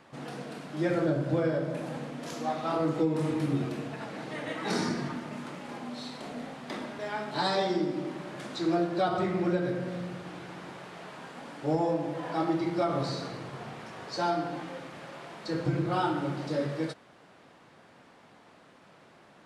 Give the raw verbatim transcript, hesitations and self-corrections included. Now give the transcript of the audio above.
Ieri me puede bajar el corrupto. Ay, cuma kapi mulai. Oh, kami tinggalas. Sang cepilran bagi saya.